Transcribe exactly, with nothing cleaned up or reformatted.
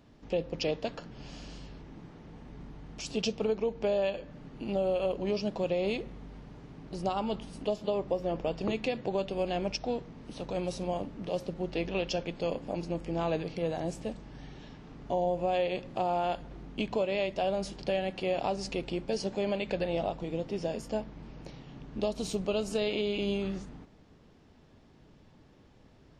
pred početak. Što se tiče prve grupe u Južnoj Koreji, znamo, dosta dobro poznajemo protivnike, pogotovo Nemačku, sa kojima smo dosta puta igrali, čak i to famozno finale dve hiljade jedanaeste. Ovaj, a, I Koreja i Tajland su te neke azijske ekipe sa kojima nikada nije lako igrati, zaista. Dosta su brze i